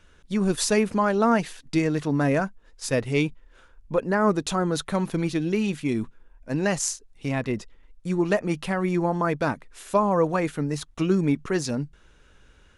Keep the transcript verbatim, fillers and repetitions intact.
"You have saved my life, dear little Maia," said he, "but now the time has come for me to leave you, unless," he added, "you will let me carry you on my back far away from this gloomy prison."